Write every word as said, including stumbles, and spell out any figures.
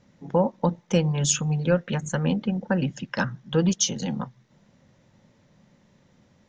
Bo ottenne il suo miglior piazzamento in qualifica, dodicesimo.